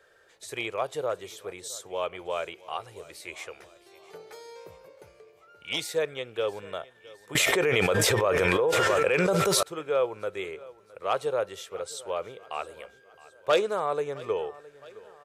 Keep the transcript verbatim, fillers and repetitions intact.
శ్రీ రాజరాజేశ్వరి స్వామి వారి ఆలయ విశేషం. ఈశాన్యంగా ఉన్న పుష్కరిణి మధ్య భాగంలో రెండంతస్తులుగా ఉన్నదే రాజరాజేశ్వర స్వామి ఆలయం. పైన ఆలయంలో